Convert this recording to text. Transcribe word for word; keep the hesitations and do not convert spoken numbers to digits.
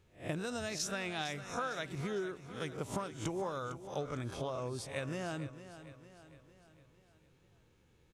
And then the next thing I heard, I could hear like the front door open and close, and then